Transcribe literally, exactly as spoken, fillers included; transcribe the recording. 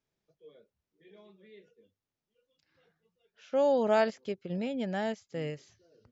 шоу уральские пельмени на стс